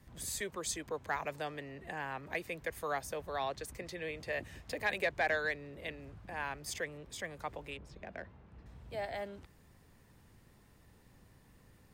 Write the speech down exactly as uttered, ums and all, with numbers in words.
super, super proud of them. And um, I think that for us overall, just continuing to to kind of get better and, and um, string string a couple games together. Yeah, and